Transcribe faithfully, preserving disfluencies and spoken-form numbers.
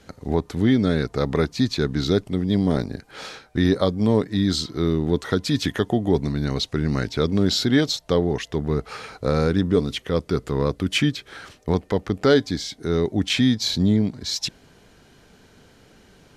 Вот вы на это обратите обязательно внимание. И одно из, вот хотите, как угодно меня воспринимайте, одно из средств того, чтобы ребеночка от этого отучить, вот попытайтесь учить с ним стих.